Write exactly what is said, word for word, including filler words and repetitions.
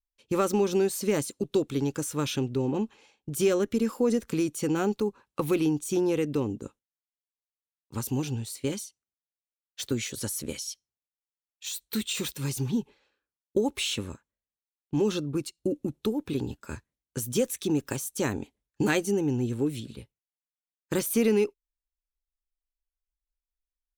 и возможную связь утопленника с вашим домом, дело переходит к лейтенанту Валентине Редондо». «Возможную связь? Что еще за связь? Что, черт возьми, общего может быть у утопленника с детскими костями, найденными на его вилле?» Растерянный